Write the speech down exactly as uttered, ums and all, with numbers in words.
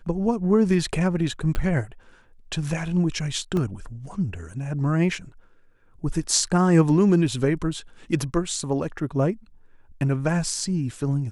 But what were these cavities compared to that in which I stood with wonder and admiration, with its sky of luminous vapors, its bursts of electric light, and a vast sea filling